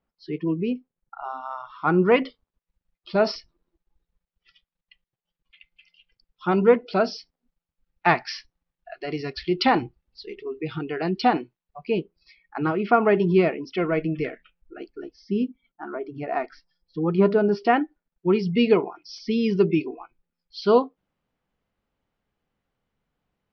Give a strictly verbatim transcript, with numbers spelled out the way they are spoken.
So it will be uh, one hundred plus one hundred plus x, that is actually ten, so it will be one hundred ten. Okay, and now if I'm writing here instead of writing there, like like c and writing here x, so what you have to understand, what is bigger one? C is the bigger one. So